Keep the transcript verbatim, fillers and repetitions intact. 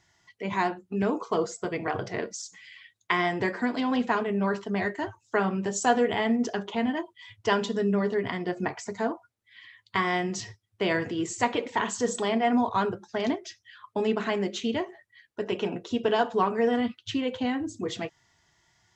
They have no close living relatives, and they're currently only found in North America from the southern end of Canada down to the northern end of Mexico. And they are the second fastest land animal on the planet, only behind the cheetah, but they can keep it up longer than a cheetah can, which makes